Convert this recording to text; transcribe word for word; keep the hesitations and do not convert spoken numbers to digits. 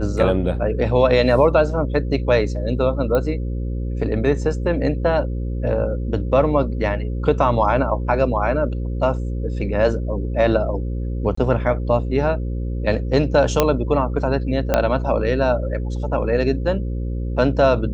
الكلام بالظبط. ده. طيب هو يعني برضه عايز افهم الحته دي كويس. يعني انت مثلا دلوقتي في الامبيدد سيستم انت آه، بتبرمج يعني قطعه معينه او حاجه معينه بتحطها في في جهاز او اله او وتفر حاجه بتحطها فيها. يعني انت شغلك بيكون على القطعه ديت ان هي راماتها قليله، مواصفاتها قليله جدا، فانت